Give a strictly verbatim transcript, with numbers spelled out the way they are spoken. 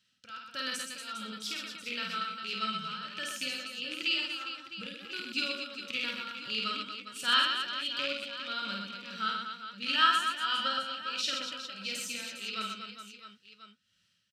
प्राक्तनस्य मुख्यमन्त्रिणः एवं भारतस्य केन्द्रीय वृत्तोद्योगमन्त्रिणः एवं सार्वजनिकोद्यममन्त्रिणः विलासराव देशमुखवर्यस्य एवं